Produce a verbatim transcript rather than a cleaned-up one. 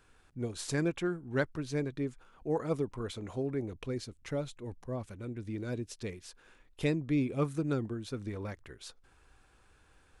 No senator, representative, or other person holding a place of trust or profit under the United States can be of the numbers of the electors.